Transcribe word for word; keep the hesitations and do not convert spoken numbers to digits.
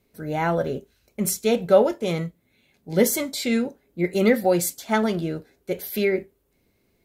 reality. Instead, go within, listen to your inner voice telling you that fear